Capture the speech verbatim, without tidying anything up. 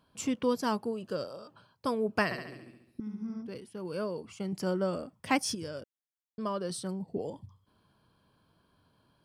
去多照顾一个动物伴侣。嗯哼，对，所以我又选择了开启了猫的生活。